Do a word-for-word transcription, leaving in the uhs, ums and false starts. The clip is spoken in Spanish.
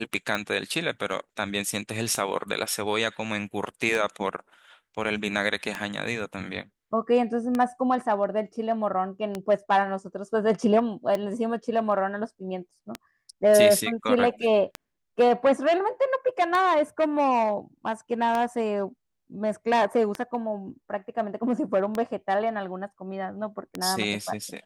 el picante del chile, pero también sientes el sabor de la cebolla como encurtida por, por el vinagre que es añadido también. Ok, entonces más como el sabor del chile morrón, que pues para nosotros pues del chile, eh, le decimos chile morrón a los pimientos, ¿no? Eh, Sí, Es sí, un chile correcto. que, que pues realmente no pica nada, es como más que nada se mezcla, se usa como prácticamente como si fuera un vegetal en algunas comidas, ¿no? Porque nada más se Sí, sí, sí.